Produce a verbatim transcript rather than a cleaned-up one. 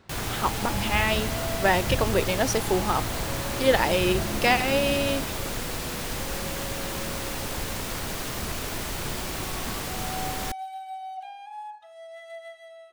học bằng hai và cái công việc này nó sẽ phù hợp với lại cái